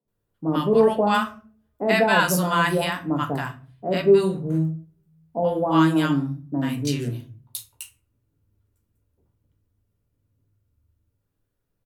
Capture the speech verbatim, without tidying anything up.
ma bụrụkwa ebe azụmahịa maka ebe ugwu ọwụwa anyanwụ Naịjirịa.